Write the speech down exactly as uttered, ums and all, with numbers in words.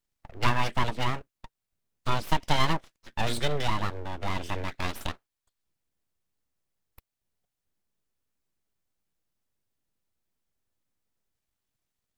Cevher falan. Konsept olarak özgün bir adamdı bir Ercan karşı.